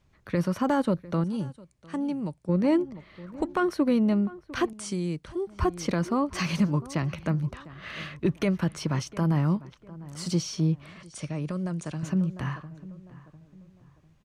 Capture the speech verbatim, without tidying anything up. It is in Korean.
그래서 사다 줬더니 한 입 먹고는 호빵 속에 있는 팥이 통팥이라서 자기는 먹지 않겠답니다. 으깬 팥이 맛있다나요? 수지씨, 제가 이런 남자랑 삽니다.